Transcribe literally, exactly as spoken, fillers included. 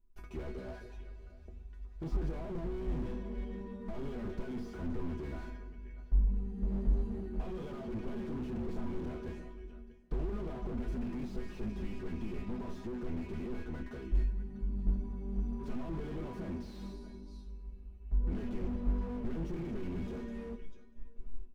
Together. This is all I need. Only our police control देना. अब अगर आप इंक्वायरी कमीशन के सामने जाते हैं, तो वो लोग आपको डेफिनेटली सेक्शन तीन सौ अट्ठाईस में प्रॉसिक्यूट करने के लिए रेकमेंड करेंगे. It's a non-bailable offense. लेकिन इवेंचुअली बेल मिल जाएगी.